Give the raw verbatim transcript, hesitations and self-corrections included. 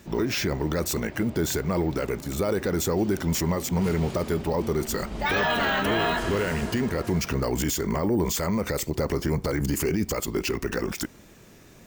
doi și am rugat să ne cânte semnalul de avertizare care se aude când sunați numere mutate într-o altă rețea. Da, da, da. Vă reamintim că atunci când auziți semnalul, înseamnă că ați putea plăti un tarif diferit față de cel pe care îl știți.